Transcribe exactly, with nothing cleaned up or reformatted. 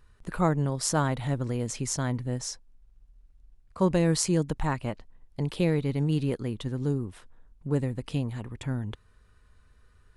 The cardinal sighed heavily as he signed this. Colbert sealed the packet and carried it immediately to the Louvre, whither the king had returned.